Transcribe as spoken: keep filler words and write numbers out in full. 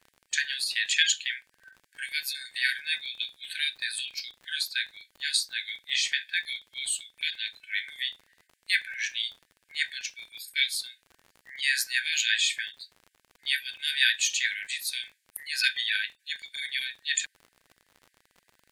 Przeniósł je ciężkiem, prowadzą wiernego do utraty z oczu prostego, jasnego i świętego głosu Pana, który mówi: nie próżni, nie bądź pochwalcą, nie znieważaj świąt, nie odmawiaj czci rodzicom, nie zabijaj, nie popełniaj nieczystności.